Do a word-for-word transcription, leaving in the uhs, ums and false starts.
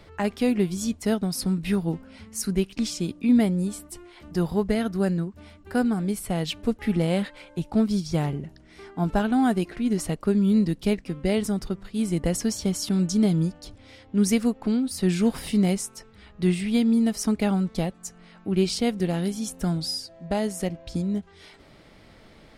accueille le visiteur dans son bureau sous des clichés humanistes de Robert Doisneau comme un message populaire et convivial. En parlant avec lui de sa commune, de quelques belles entreprises et d'associations dynamiques, nous évoquons ce jour funeste de juillet mille neuf cent quarante-quatre où les chefs de la résistance bases alpines